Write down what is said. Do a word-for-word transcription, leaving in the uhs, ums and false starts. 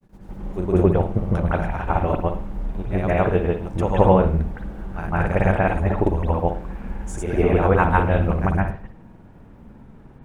คุณคุณยกมันมาขารถแล้วเดินชนมาก็จะทำให้คุณยกเสียเวลาเดินลงมา